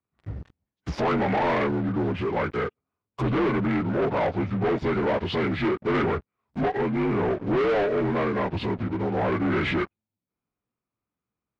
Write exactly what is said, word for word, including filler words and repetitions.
frame of mind when you're doing shit like that. Because they're going to be even more powerful if you both thinking about the same shit. But anyway, you know, well over ninety-nine percent of people don't know how to do that shit.